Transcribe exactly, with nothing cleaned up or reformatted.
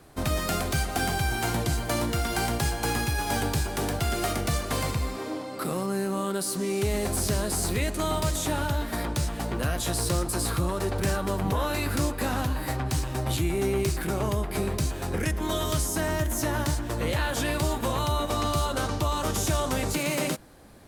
Коли вона сміється, світло в очах, наче сонце сходить прямо в моїх руках. Її кроки, ритм мого серця, я живу, бо вона поруч щомиті.